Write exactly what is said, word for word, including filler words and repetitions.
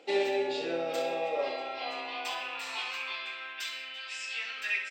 Angel.